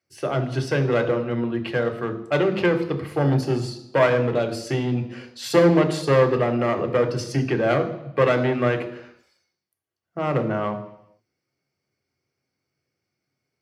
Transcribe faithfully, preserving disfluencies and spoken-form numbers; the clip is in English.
So I'm just saying that I don't normally care for I don't care for the performances by him that I've seen, so much so that I'm not about to seek it out, but I mean, like, I don't know.